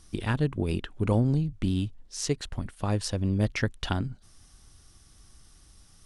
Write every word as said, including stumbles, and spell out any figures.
the added weight would only be six point five seven metric ton.